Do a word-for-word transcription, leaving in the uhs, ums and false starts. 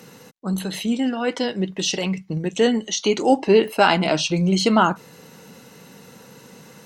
Und für viele Leute mit beschränkten Mitteln steht Opel für eine erschwingliche Marke.